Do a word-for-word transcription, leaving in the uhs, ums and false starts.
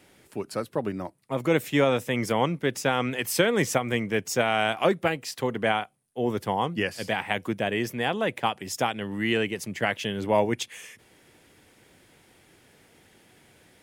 foot, so it's probably not. I've got a few other things on, but um, it's certainly something that uh, Oakbank's talked about all the time, yes, about how good that is. And the Adelaide Cup is starting to really get some traction as well, which